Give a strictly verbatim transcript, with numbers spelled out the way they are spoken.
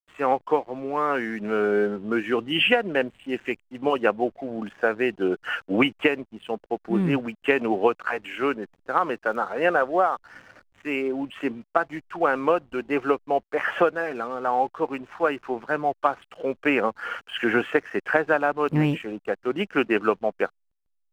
C'est encore moins une, heu, mesure d'hygiène, même si effectivement il y a beaucoup, vous le savez, de week-ends qui sont proposés, Mmh. week-ends ou retraites jeunes et cetera, mais ça n'a rien à voir. C'est ou c'est pas du tout un mode de développement personnel, hein. Là encore une fois, il faut vraiment pas se tromper, hein, parce que je sais que c'est très à la mode même Oui. chez les catholiques, le développement personnel.